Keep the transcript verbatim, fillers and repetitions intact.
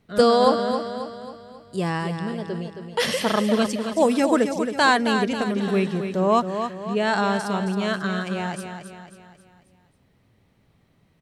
Tuh. Ya gimana tuh Mi? Serem juga sih. Oh iya gue udah cerita nih. Jadi temen gue gitu. Dia uh, suaminya uh, ya